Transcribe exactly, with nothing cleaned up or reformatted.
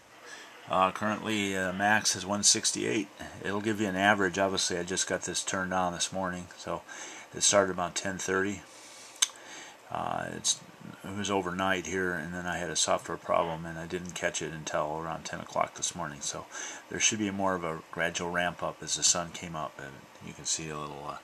Uh, currently uh, max is one sixty-eight. It'll give you an average. Obviously I just got this turned on this morning, so it started about ten thirty. Uh, it's, it was overnight here, and then I had a software problem and I didn't catch it until around ten o'clock this morning, so there should be more of a gradual ramp up as the sun came up, and you can see a little uh,